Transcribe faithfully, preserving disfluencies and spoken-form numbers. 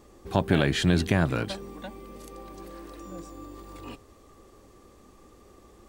Population is gathered.